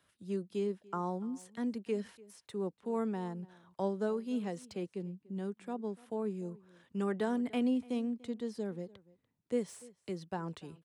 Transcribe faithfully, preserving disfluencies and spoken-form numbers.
You give alms and gifts to a poor man, although he has taken no trouble for you, nor done anything to deserve it. This is bounty.